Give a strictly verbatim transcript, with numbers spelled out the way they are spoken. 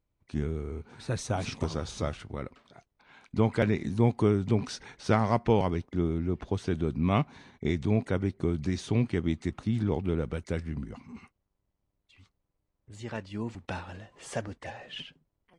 que ça sache. Que ça sache, voilà. Donc, allez, donc, euh, donc, c'est un rapport avec le, le procès de demain et donc avec euh, des sons qui avaient été pris lors de l'abattage du mur. Zi Radio vous parle sabotage.